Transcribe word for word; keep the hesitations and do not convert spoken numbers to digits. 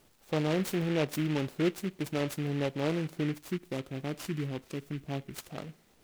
Von neunzehnhundertsiebenundvierzig bis neunzehnhundertneunundfünfzig war Karachi die Hauptstadt von Pakistan.